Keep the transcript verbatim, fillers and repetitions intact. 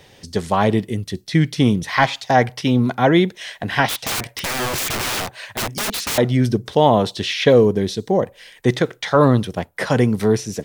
is divided into two teams, hashtag Team Arib and hashtag Team Al-Shabaab. And each side used applause to show their support. They took turns with like cutting verses and